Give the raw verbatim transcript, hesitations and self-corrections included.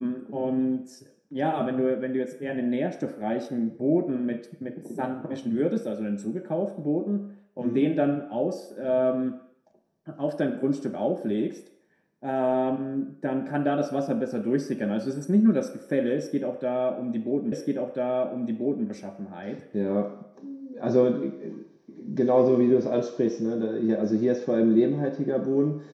Und ja, wenn du, wenn du jetzt eher einen nährstoffreichen Boden mit, mit Sand mischen würdest, also einen zugekauften Boden, und mhm. den dann aus, ähm, auf dein Grundstück auflegst, ähm, dann kann da das Wasser besser durchsickern. Also es ist nicht nur das Gefälle, es geht auch da um die Boden, es geht auch da um die Bodenbeschaffenheit. Ja, also genauso wie du es ansprichst, ne? Also hier ist vor allem lehmhaltiger Boden.